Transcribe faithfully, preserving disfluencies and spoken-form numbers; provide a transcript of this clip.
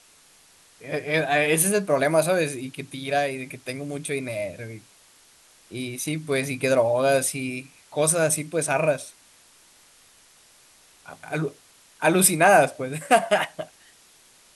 Eh, eh, Ese es el problema, ¿sabes? Y que tira y de que tengo mucho dinero y, y sí, pues, y que drogas y cosas así, pues, arras, alu- alucinadas, pues.